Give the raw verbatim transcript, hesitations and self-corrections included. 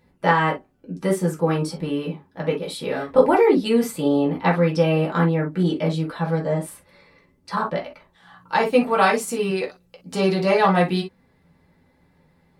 that this is going to be a big issue. But what are you seeing every day on your beat as you cover this topic? I think what I see day to day on my beat